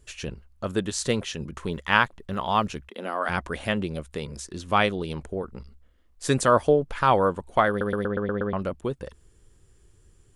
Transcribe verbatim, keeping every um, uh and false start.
question of the distinction between act and object in our apprehending of things is vitally important, since our whole power of acquiring bound up with it.